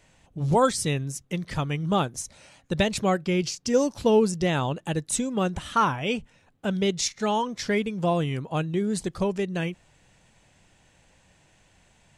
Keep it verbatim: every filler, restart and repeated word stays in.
worsens in coming months. The benchmark gauge still closed down at a two-month high amid strong trading volume on news the COVID nineteen